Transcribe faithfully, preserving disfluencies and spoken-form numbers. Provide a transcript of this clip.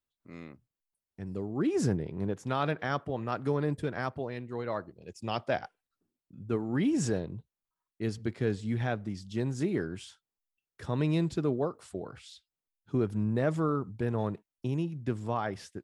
Mm. And the reasoning, and it's not an Apple, I'm not going into an Apple Android argument. It's not that. The reason is because you have these Gen Zers coming into the workforce who have never been on any device that